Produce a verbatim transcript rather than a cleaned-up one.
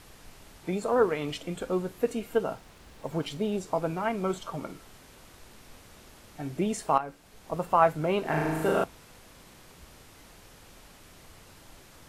These are arranged into over thirty phyla, of which these are the nine most common, and these five are the five main animal phyla.